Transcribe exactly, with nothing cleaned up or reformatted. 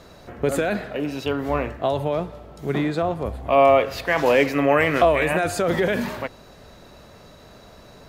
What's that? I use this every morning. Olive oil? What do you use olive oil for? Uh, scramble eggs in the morning. Oh, isn't that so good?